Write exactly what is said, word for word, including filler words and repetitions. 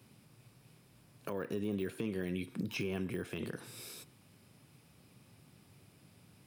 or at the end of your finger and you jammed your finger.